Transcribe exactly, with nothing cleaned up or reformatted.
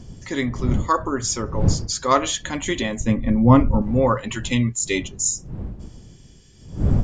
This could include harpers' circles, Scottish country dancing and one or more entertainment stages.